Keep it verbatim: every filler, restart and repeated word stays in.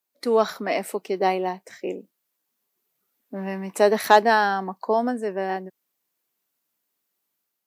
בטוח מאיפה כדאי להתחיל. ומצד אחד המקום הזה